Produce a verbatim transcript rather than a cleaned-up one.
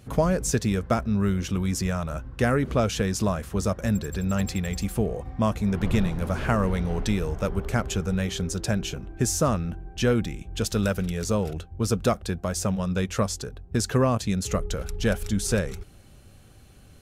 Quiet city of Baton Rouge, Louisiana, Gary Plauchet's life was upended in nineteen eighty-four, marking the beginning of a harrowing ordeal that would capture the nation's attention. His son, Jody, just eleven years old, was abducted by someone they trusted, his karate instructor, Jeff Doucet.